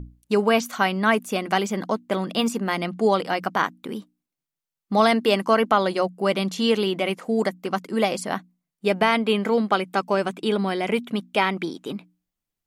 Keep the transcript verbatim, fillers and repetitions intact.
ja West High Knightsien välisen ottelun ensimmäinen puoliaika päättyi. Molempien koripallojoukkueiden cheerleaderit huudattivat yleisöä, ja bändin rumpalit takoivat ilmoille rytmikkään biitin.